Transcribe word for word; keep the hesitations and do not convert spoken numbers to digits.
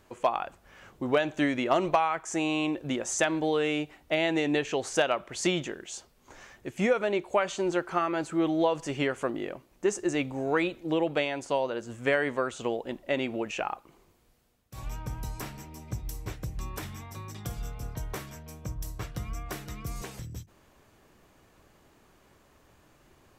five. We went through the unboxing, the assembly, and the initial setup procedures. If you have any questions or comments, we would love to hear from you. This is a great little bandsaw that is very versatile in any wood shop.